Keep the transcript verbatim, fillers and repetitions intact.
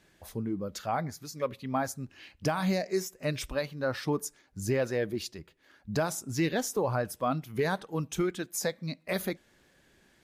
auf Hunde übertragen. Das wissen, glaube ich, die meisten. Daher ist entsprechender Schutz sehr, sehr wichtig. Das Seresto-Halsband wehrt und tötet Zecken effektiv